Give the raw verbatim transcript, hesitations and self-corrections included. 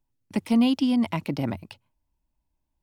The Canadian Academic.